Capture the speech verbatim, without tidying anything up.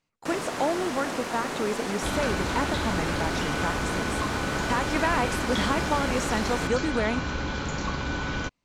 Quince only works with factories that use safe and ethical manufacturing practices. Pack your bags with high-quality essentials you'll be wearing